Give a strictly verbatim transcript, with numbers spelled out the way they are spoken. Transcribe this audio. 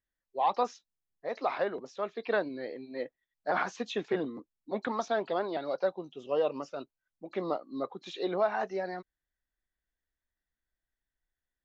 وعطس، هيطلع حلو. بس هو الفكره ان ان انا ما حسيتش الفيلم. ممكن مثلا كمان يعني وقتها كنت صغير مثلا، ممكن ما, ما كنتش ايه اللي هو عادي يعني.